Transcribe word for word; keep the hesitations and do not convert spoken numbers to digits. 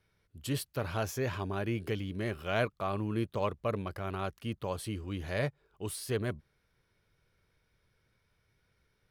جس طرح سے ہماری گلی میں غیر قانونی طور پر مکانات کی توسیع ہوئی ہے اس سے میں